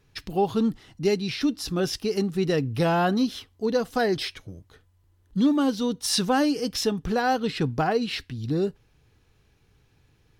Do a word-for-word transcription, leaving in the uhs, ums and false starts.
gesprochen, der die Schutzmaske entweder gar nicht oder falsch trug. Nur mal so zwei exemplarische Beispiele.